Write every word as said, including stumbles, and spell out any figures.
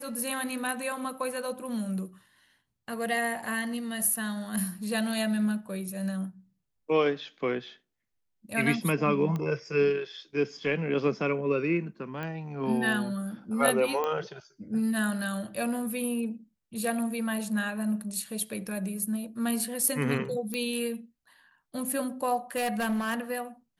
o desenho animado é uma coisa de outro mundo. Agora a animação já não é a mesma coisa, não. Pois, pois. Eu E não viste mais algum percebo. desses, desse género? Eles lançaram o Aladino também, o Não, A na Bela Di... Monstro, assim. não, não. Eu não vi, já não vi mais nada no que diz respeito à Disney, mas recentemente Uhum. eu vi um filme qualquer da Marvel.